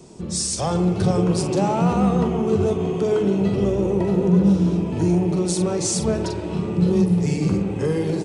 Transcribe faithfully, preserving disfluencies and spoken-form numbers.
Sun comes down with a burning glow, mingles my sweat with the earth.